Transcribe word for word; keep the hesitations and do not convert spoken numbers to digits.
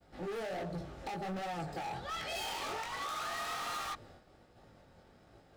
Word of America.